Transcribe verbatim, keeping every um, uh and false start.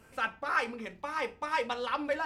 สัตว์ป้ายมึงเห็นป้ายป้ายมันล้ำไปแล้ว